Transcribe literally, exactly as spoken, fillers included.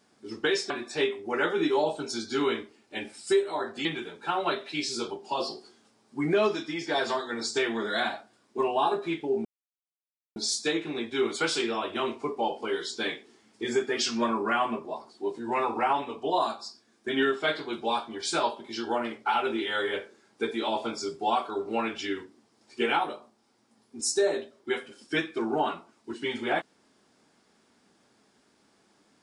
is we're basically going to take whatever the offense is doing and fit our D into them, kind of like pieces of a puzzle. We know that these guys aren't going to stay where they're at. What a lot of people mistakenly do, especially a lot of young football players think, is that they should run around the blocks. Well, if you run around the blocks, then you're effectively blocking yourself because you're running out of the area that the offensive blocker wanted you to get out of. Instead, we have to fit the run, which means we actually